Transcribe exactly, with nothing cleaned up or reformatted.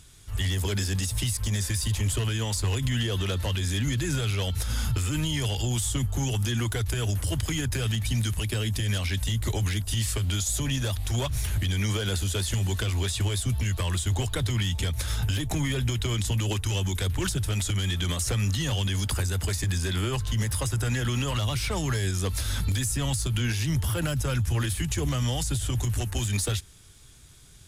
Il est vrai des édifices qui nécessitent une surveillance régulière de la part des élus et des agents. Venir au secours des locataires ou propriétaires victimes de précarité énergétique. Objectif de Solidartoit, une nouvelle association au Bocage-Bressuire soutenue par le Secours catholique. Les conviviales d'automne sont de retour à Bocapoul cette fin de semaine et demain samedi. Un rendez-vous très apprécié des éleveurs qui mettra cette année à l'honneur la race charolaise. Des séances de gym prénatal pour les futures mamans, c'est ce que propose une sage